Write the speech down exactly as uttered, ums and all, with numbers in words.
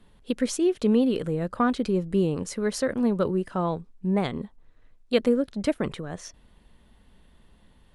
He perceived immediately a quantity of beings who were certainly what we call men, yet they looked different to us.